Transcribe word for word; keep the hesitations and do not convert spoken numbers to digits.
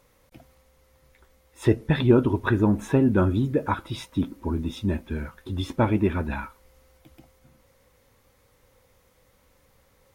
Cette période représente celle d'un vide artistique pour le dessinateur, qui disparaît des radars.